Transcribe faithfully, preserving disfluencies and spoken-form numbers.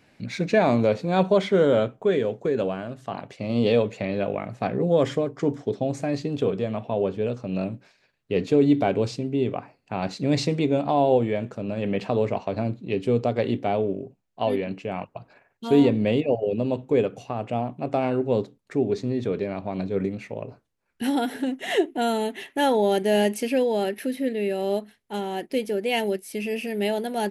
是这样的，新加坡是贵有贵的玩法，便宜也有便宜的玩法。如果说住普通三星酒店的话，我觉得可能也就一百多新币吧，啊，因为新币跟澳元可能也没差多少，好像也就大概一百五澳元这样吧，所以也哦，没有那么贵的夸张。那当然，如果住五星级酒店的话，那就另说了。嗯，那我的其实我出去旅游，呃，对酒店我其实是没有那么